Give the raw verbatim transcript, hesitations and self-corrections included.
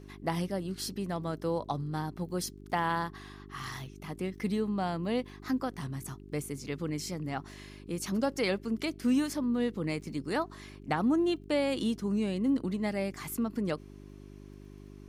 나이가 육십이 넘어도 엄마 보고 싶다. 아, 다들 그리운 마음을 한껏 담아서 메시지를 보내주셨네요. 이 정답자 열 분께 두유 선물 보내드리고요. 나뭇잎의 이 동요에는 우리나라의 가슴 아픈 역